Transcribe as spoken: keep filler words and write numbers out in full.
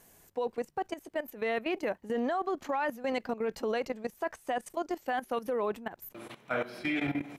spoke with participants via video, the Nobel Prize winner congratulated with successful defense of the roadmaps. I've seen